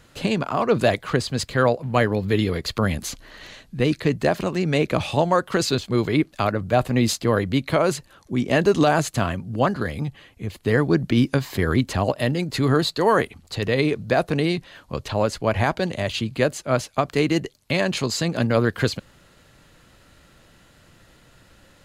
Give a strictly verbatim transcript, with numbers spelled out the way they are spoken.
came out of that Christmas Carol viral video experience. They could definitely make a Hallmark Christmas movie out of Bethany's story, because we ended last time wondering if there would be a fairy tale ending to her story. Today, Bethany will tell us what happened as she gets us updated, and she'll sing another Christmas.